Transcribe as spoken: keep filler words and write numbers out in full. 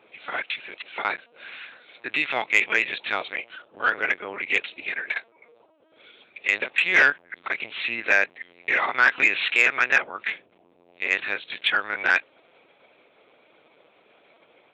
fifty-five, two fifty-five. The default gateway just tells me where I'm going to go to get to the internet. And up here, I can see that it automatically has scanned my network and has determined that